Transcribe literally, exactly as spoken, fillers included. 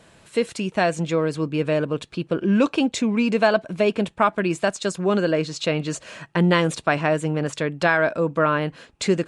fifty thousand euros will be available to people looking to redevelop vacant properties. That's just one of the latest changes announced by Housing Minister Darragh O'Brien to the